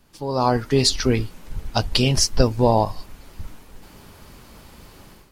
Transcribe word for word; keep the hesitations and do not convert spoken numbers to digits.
Full artistry, against the wall.